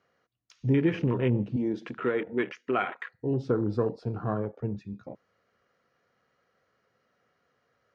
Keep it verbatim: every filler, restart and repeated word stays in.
The additional ink used to create rich black also results in higher printing costs.